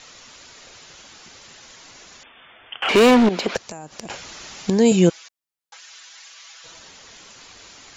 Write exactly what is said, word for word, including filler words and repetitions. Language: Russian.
фильм диктатор на ютуб